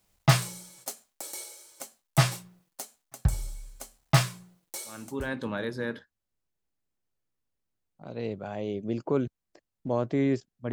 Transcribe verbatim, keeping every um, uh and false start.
कानपुर हैं तुम्हारे शहर। अरे भाई बिल्कुल, बहुत ही बढ़िया